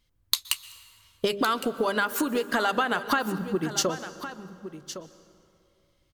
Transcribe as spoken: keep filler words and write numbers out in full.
Ekpankukwo na food wey Calabar na Akwa Ibom people dey chop.